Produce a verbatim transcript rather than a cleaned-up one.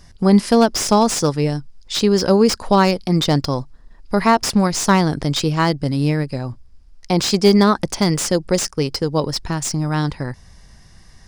When Philip saw Sylvia, she was always quiet and gentle, perhaps more silent than she had been a year ago, and she did not attend so briskly to what was passing around her.